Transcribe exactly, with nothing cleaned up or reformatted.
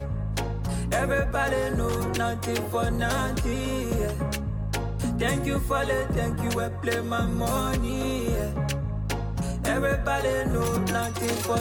Everybody know nothing for nothing, yeah. Thank you for the, thank you, I play my money, yeah. Everybody know nothing for